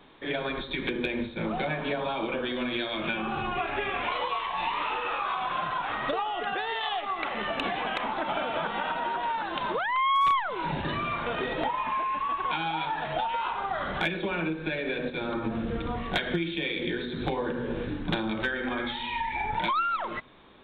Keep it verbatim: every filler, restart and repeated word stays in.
You're yelling stupid things, so go ahead and yell out whatever you want to yell out now. Go big! uh, I just wanted to say that um, I appreciate your support uh, very much.